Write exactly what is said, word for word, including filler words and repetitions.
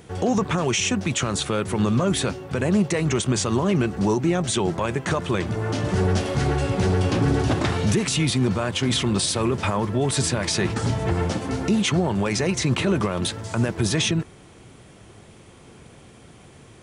All the power should be transferred from the motor, but any dangerous misalignment will be absorbed by the coupling. Dick's using the batteries from the solar-powered water taxi. Each one weighs eighteen kilograms and their position